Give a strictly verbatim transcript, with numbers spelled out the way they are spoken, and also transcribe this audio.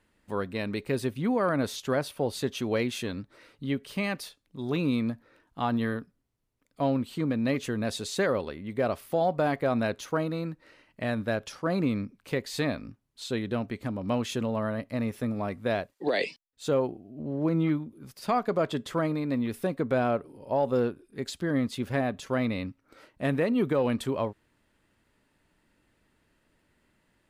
over again, because if you are in a stressful situation, you can't lean on your own human nature necessarily. You got to fall back on that training, and that training kicks in so you don't become emotional or anything like that. Right. So when you talk about your training and you think about all the experience you've had training, and then you go into a